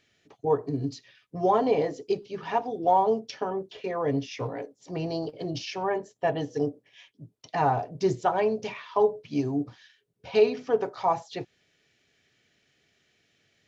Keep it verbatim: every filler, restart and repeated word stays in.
important. One is if you have long-term care insurance, meaning insurance that is uh, designed to help you pay for the cost of